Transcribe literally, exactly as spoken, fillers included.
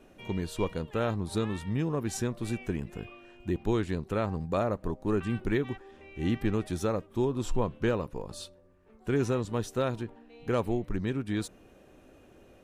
Começou a cantar nos anos mil novecentos e trinta, depois de entrar num bar à procura de emprego e hipnotizar a todos com a bela voz. Três anos mais tarde, gravou o primeiro disco